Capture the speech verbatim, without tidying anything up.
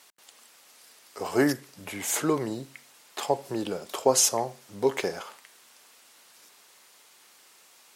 Rue du Flomy, trente mille trois cents Beaucaire